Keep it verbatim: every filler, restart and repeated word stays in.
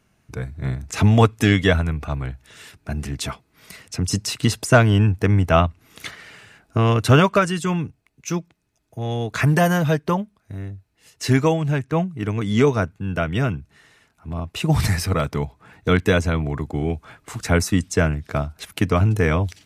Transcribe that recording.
네, 예. 잠 못 들게 하는 밤을 만들죠. 참 지치기 십상인 때입니다. 어, 저녁까지 좀 쭉 어, 간단한 활동, 예. 즐거운 활동 이런 거 이어간다면 아마 피곤해서라도 열대야 잘 모르고 푹 잘 수 있지 않을까 싶기도 한데요.